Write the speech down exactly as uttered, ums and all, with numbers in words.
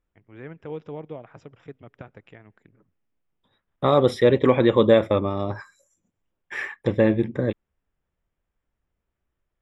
يعني وزي ما انت قلت برضو على حسب الخدمة بتاعتك يعني وكده. اه بس يا ريت الواحد ياخد اعفاء، ما انت فاهم انت.